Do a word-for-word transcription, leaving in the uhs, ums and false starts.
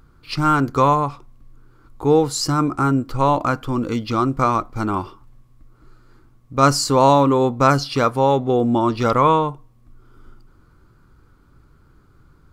چندگاه گفت سمعا طاعتون ای جان پناه. بس سوال و بس جواب و ماجرا،